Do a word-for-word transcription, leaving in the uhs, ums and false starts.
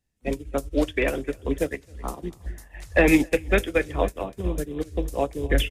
Verbot während des Unterrichts haben. Ähm, das wird über die Hausordnung, über die Nutzungsordnung der